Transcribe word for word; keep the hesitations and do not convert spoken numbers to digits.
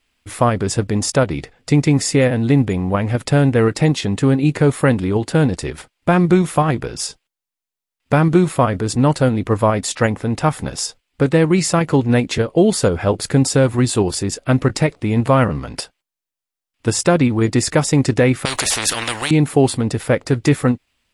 fibers have been studied, Tingting Xie and Linbing Wang have turned their attention to an eco-friendly alternative: bamboo fibers. Bamboo fibers not only provide strength and toughness, but their recycled nature also helps conserve resources and protect the environment. The study we're discussing today focuses on the reinforcement effect of different